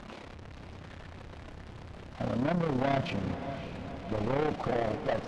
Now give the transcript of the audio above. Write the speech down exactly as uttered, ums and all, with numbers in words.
I remember watching the roll call, that